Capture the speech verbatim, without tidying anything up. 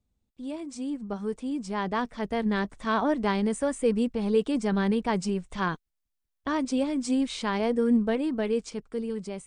यह जीव बहुत ही ज्यादा खतरनाक था और डायनासोर से भी पहले के जमाने का जीव था। आज यह जीव शायद उन बड़े बड़े छिपकलियों जैसे